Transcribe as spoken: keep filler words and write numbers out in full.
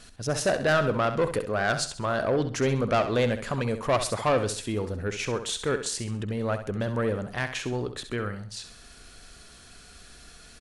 As I sat down to my book at last, my old dream about Lena coming across the harvest field in her short skirt seemed to me like the memory of an actual experience.